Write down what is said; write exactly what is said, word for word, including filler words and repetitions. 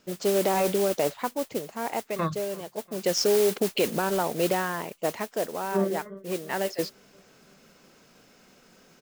เจอได้ด้วย แต่ถ้าพูดถึงถ้าแอดเวคน่ะ เชอร์เนี่ย ก็คงจะสู้ภูเก็ตบ้านเราไม่ได้ แต่ถ้าเกิดว่าอือยากเห็นม อะไรสวย ๆ